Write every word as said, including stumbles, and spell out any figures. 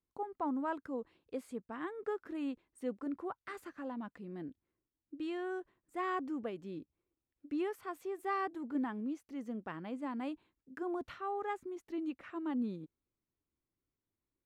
Compound वालखौ एसेबां गोख्रै जोबगोनखौ आसा खालामाखैमोन। बेयो जादु बायदि! बेयो सासे जादुगोनां मिस्थ्रिजों बानायजानाय गोमोथाव राजमिस्ट्रिनि खामानि!